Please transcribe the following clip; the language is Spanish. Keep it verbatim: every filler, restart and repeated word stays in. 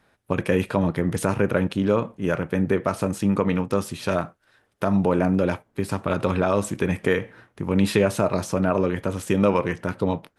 porque ahí es como que empezás re tranquilo y de repente pasan cinco minutos y ya están volando las piezas para todos lados y tenés que, tipo, ni llegas a razonar lo que estás haciendo porque estás como